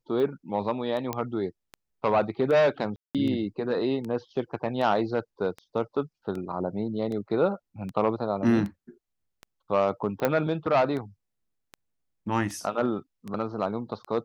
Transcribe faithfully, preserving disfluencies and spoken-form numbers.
وير معظمه يعني وهاردوير. فبعد كده كان مم. في كده ايه ناس شركة تانية عايزة تستارت اب في العالمين يعني وكده من طلبة العالمين، مم. فكنت انا المنتور عليهم. نايس. انا اللي بنزل عليهم تاسكات